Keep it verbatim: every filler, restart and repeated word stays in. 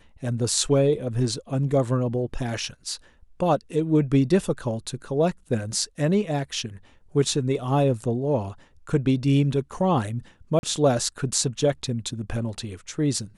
and the sway of his ungovernable passions. But it would be difficult to collect thence any action which in the eye of the law could be deemed a crime, much less could subject him to the penalty of treason.